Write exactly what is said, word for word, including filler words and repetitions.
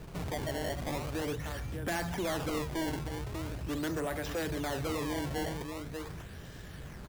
already. Back to Isaiah four. Remember, like I said, in Isaiah one,